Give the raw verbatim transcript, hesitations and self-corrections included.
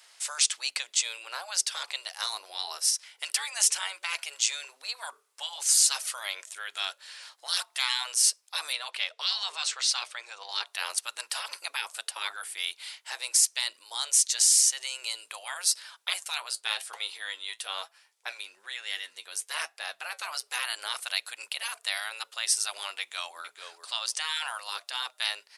first week of June when I was talking to Alan Wallace. And during this time back in June, we were both suffering through the lockdowns. I mean, okay, all of us were suffering through the lockdowns, but then talking about photography, having spent months just sitting indoors, I thought it was bad for me here in Utah. I mean, really, I didn't think it was that bad, but I thought it was bad enough that I couldn't get out there, and the places I wanted to go were, go were closed down or locked up, and